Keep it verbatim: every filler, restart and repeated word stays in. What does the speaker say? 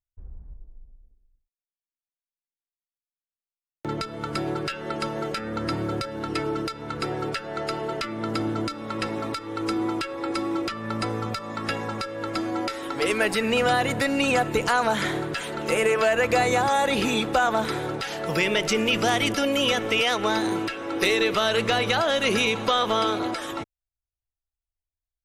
वे मैं जिन्नी वारी दुनिया ते आवा तेरे वर्गा यार ही पावा। वे मैं जिन्नी वारी दुनिया ते आवा तेरे वर्गा यार ही पावा।